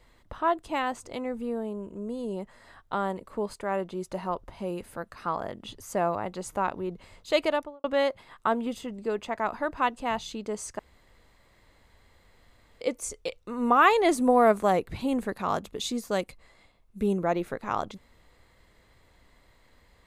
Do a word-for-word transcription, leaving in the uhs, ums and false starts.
podcast interviewing me on cool strategies to help pay for college. So I just thought we'd shake it up a little bit. Um, you should go check out her podcast. She discussed it's it, mine is more of like paying for college, but she's like being ready for college.